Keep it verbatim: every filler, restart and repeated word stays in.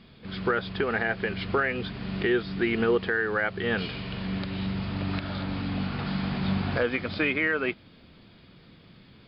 Express two and a half inch springs is the military wrap end. As you can see here, the